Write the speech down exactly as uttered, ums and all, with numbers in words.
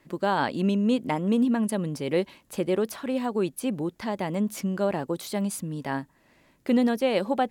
정부가 이민 및 난민 희망자 문제를 제대로 처리하고 있지 못하다는 증거라고 주장했습니다. 그는 어제 호바트